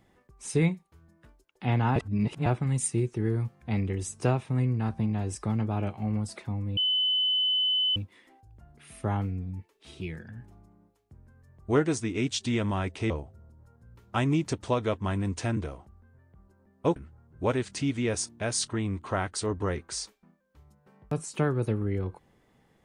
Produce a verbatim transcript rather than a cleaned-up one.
See? And I definitely see through, and there's definitely nothing that is going about to almost kill me from here. Where does the H D M I cable? I need to plug up my Nintendo. Oh, what if T V S screen cracks or breaks? Let's start with a real